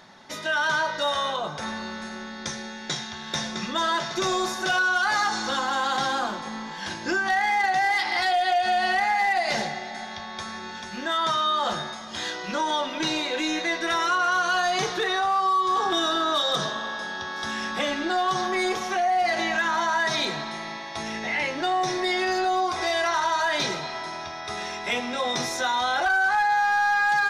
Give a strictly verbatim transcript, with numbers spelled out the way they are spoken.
Ma tu strada no, non mi rivedrai più e non mi ferirai e non mi illuderai e non sarai